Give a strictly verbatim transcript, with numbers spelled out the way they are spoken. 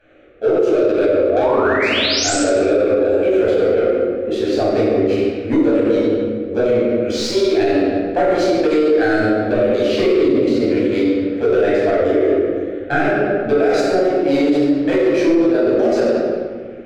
Also at the level of governments and at the level of infrastructure, this is something which you got to be, got to see and participate and got to be shaping this industry for the next five years. And the last point is making sure that the concept